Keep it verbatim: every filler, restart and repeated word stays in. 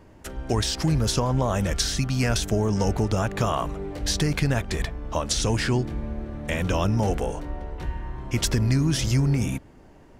or stream us online at C B S four local dot com. Stay connected on social and on mobile. It's the news you need